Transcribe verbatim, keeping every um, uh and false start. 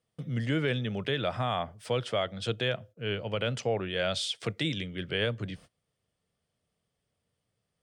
miljøvenlige modeller har Volkswagen så der, og hvordan tror du, jeres fordeling vil være på de